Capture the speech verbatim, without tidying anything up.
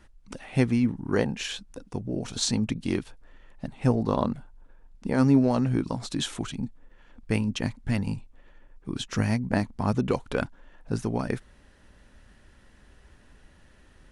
the heavy wrench that the water seemed to give, and held on, the only one who lost his footing being Jack Penny, who was dragged back by the doctor as the wave